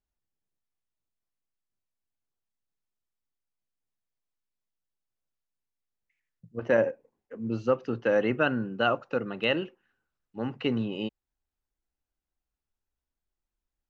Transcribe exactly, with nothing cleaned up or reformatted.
وت... بالظبط. وتقريبا ده اكتر مجال ممكن ي...